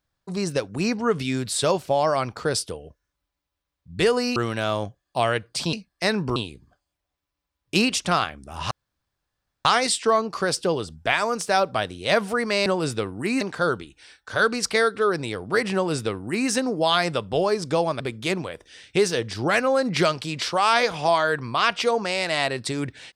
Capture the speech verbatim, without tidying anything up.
movies that we've reviewed so far on Crystal, Billy and Bruno are a team and Bream. Each time, the high-strung Crystal is balanced out by the everyman is the reason Kirby. Kirby's character in the original is the reason why the boys go on to begin with. His adrenaline junkie, try-hard, macho man attitude